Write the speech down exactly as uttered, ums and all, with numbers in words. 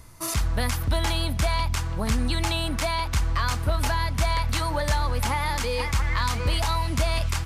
Best believe that when you need that, I'll provide that. You will always have it. I'll be on deck.